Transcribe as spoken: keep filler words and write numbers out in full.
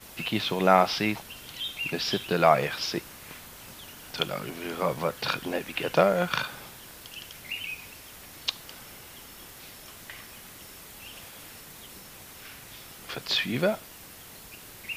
Cliquez sur lancer le site de l'A R C. Cela ouvrira votre navigateur. Faites suivant.